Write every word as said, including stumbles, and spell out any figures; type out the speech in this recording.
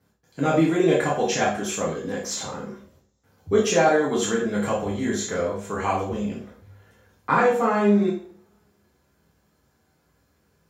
and I'll be reading a couple chapters from it next time. Witch Adder was written a couple years ago for Halloween. I find